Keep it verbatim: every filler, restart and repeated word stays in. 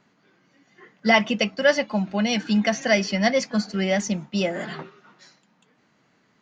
La arquitectura se compone de fincas tradicionales construidas en piedra.